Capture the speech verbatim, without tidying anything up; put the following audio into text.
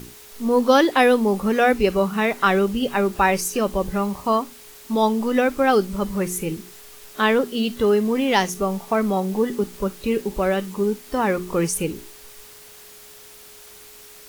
মোগল আৰু মোঘলৰ ব্যৱহাৰ আৰবী আৰু পাৰ্চী অপভ্ৰংশ মঙ্গোলৰ পৰা উদ্ভৱ হৈছিল আৰু ই তৈমুৰী ৰাজবংশৰ মঙ্গোল উৎপত্তিৰ ওপৰত গুৰুত্ব আৰোপ কৰিছিল।